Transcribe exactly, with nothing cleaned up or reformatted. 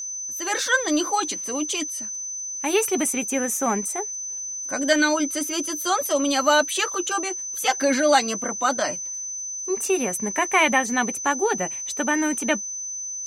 Совершенно не хочется учиться. А если бы светило солнце? Когда на улице светит солнце, у меня вообще к учебе всякое желание пропадает. Интересно, какая должна быть погода, чтобы она у тебя